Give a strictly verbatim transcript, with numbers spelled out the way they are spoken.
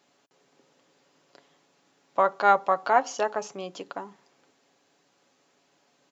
пока пока вся косметика